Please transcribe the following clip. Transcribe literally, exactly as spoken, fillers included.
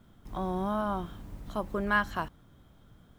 อ๋อขอบคุณมากค่ะ